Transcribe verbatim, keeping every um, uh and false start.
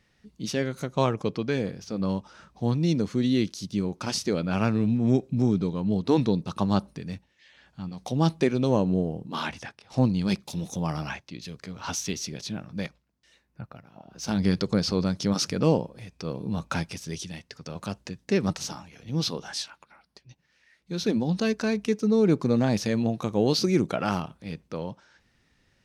医者が関わることでその本人の不利益を課してはならぬムードがもうどんどん高まってね、あの困ってるのはもう周りだけ、本人は一個も困らないという状況が発生しがちなので、だから産業のところに相談来ますけど、えっと、うまく解決できないってことが分かってってまた産業にも相談しなくなるっていうね。要するに問題解決能力のない専門家が多すぎるから、えっと